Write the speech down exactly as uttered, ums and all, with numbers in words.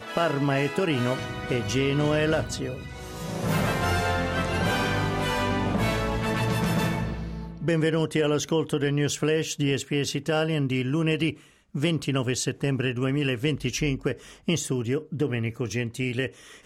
Parma e Torino e Genoa e Lazio. Benvenuti all'ascolto del News Flash di S B S Italian di lunedì ventinove settembre duemilaventicinque, in studio Domenico Gentile.